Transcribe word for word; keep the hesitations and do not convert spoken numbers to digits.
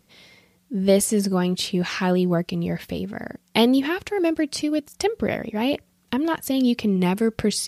this is going to highly work in your favor. And you have to remember too, it's temporary, right? I'm not saying you can never pursue